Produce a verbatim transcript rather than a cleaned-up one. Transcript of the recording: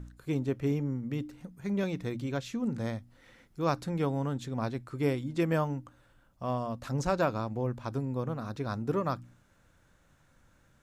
그게 이제 배임 및 횡령이 되기가 쉬운데 이거 같은 경우는 지금 아직 그게 이재명 어, 당사자가 뭘 받은 거는 아직 안 드러났.